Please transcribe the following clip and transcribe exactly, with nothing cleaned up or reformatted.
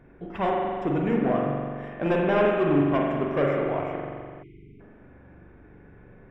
pump to the new one, and then mounting the new pump to the pressure washer.